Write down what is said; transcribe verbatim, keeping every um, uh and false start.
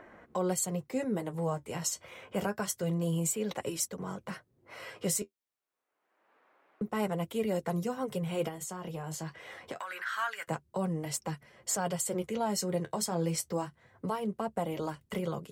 ollessani kymmenvuotias ja rakastuin niihin siltä istumalta. Jos päivänä kirjoitan johonkin heidän sarjaansa ja olin haljata onnesta saada seni tilaisuuden osallistua vain paperilla trilogiaan.